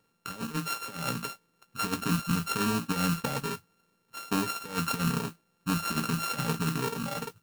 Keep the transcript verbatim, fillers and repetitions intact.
Albert Cobb, Jacob's maternal grandfather, first guard general, was Jacob's childhood role model.